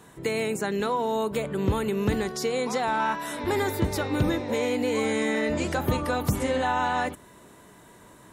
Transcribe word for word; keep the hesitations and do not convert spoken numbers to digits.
Things I know, get the money, me no change ya. Me no switch up, me remaining. Dick I pick up still hard.